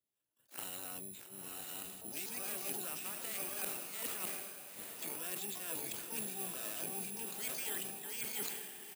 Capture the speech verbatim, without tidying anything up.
Um, we glad it was a hot day. To imagine having a creepier, creepier.